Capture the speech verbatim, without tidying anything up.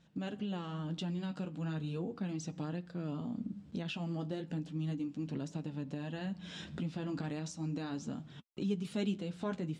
Merg la Gianina Cărbunariu, care mi se pare că e așa un model pentru mine din punctul ăsta de vedere, prin felul în care ea sondează. E diferită, e foarte diferită.